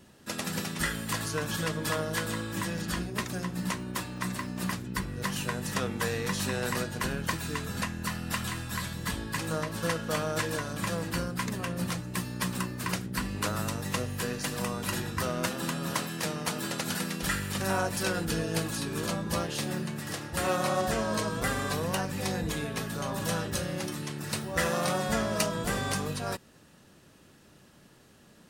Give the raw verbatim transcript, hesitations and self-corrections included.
Possession of a mind is an evil thing. The transformation with energy too. Not the body of a man from Earth. Not the face the one you love. I turned into a Martian. Oh, I can't even call my name. Oh.